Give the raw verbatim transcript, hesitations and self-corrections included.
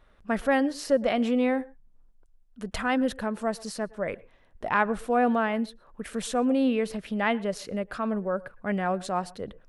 "My friends," said the engineer, "the time has come for us to separate. The Aberfoyle mines, which for so many years have united us in a common work, are now exhausted.